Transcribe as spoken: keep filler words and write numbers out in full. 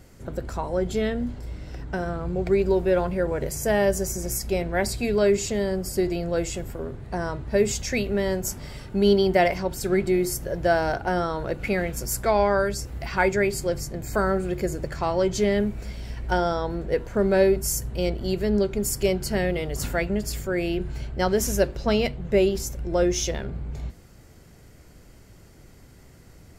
of the collagen. Um, we'll read a little bit on here what it says. This is a skin rescue lotion, soothing lotion for um, post-treatments, meaning that it helps to reduce the, the um, appearance of scars, it hydrates, lifts, and firms because of the collagen. Um, it promotes an even looking skin tone, and it's fragrance free. Now this is a plant-based lotion.